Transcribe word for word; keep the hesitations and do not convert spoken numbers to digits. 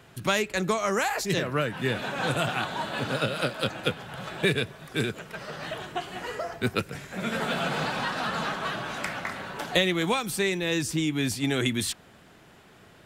bike and got arrested. Yeah, right, yeah. Anyway, what I'm saying is he was, you know, he was